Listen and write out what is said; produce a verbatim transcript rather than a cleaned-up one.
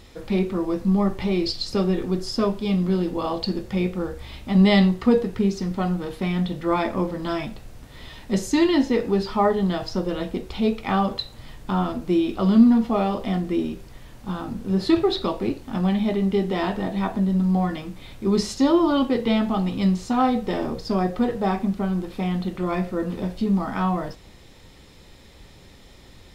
paper with more paste so that it would soak in really well to the paper, and then put the piece in front of a fan to dry overnight. As soon as it was hard enough so that I could take out uh, the aluminum foil and the um, the Super Sculpey, I went ahead and did that. That happened in the morning. It was still a little bit damp on the inside though, so I put it back in front of the fan to dry for a few more hours.